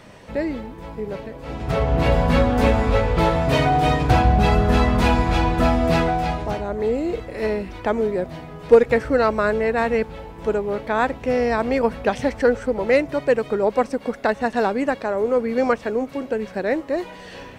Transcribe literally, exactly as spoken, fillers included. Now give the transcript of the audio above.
Đấy, thì là thế. Para mí eh, está muy bien, porque es una manera de provocar que amigos que has hecho en su momento, pero que luego por circunstancias de la vida cada uno vivimos en un punto diferente,